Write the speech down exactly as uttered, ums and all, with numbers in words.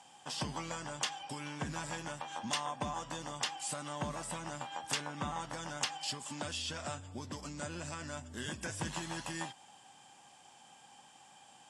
شغلنا كلنا هنا مع بعضنا سنة ورا سنة في المعجنة شفنا الشقة ودقنا الهنا انت سكنك